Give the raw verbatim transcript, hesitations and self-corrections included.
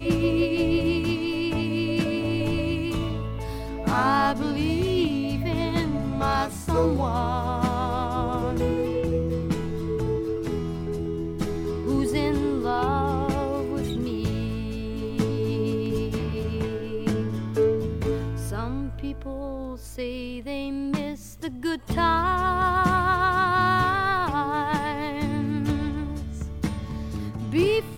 I believe in my someone who's in love with me. Some people say they miss the good times before